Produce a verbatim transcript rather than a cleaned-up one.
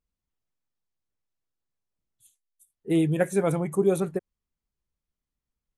Y mira que se me hace muy curioso el tema.